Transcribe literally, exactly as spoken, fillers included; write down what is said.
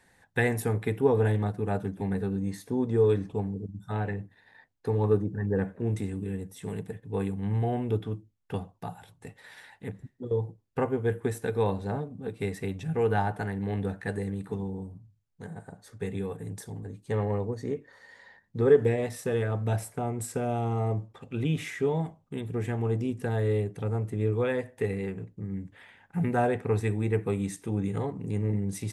Penso anche tu avrai maturato il tuo metodo di studio, il tuo modo di fare, il tuo modo di prendere appunti, seguire lezioni, perché poi è un mondo tutto a parte. E proprio, proprio per questa cosa, che sei già rodata nel mondo accademico, eh, superiore, insomma, chiamiamolo così, dovrebbe essere abbastanza liscio, incrociamo le dita e tra tante virgolette, mh, andare a proseguire poi gli studi, no? In un sistema